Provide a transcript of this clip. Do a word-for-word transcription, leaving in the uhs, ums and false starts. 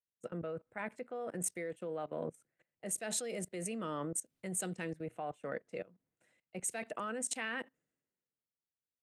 on both practical and spiritual levels, especially as busy moms, and sometimes we fall short too. Expect honest chat,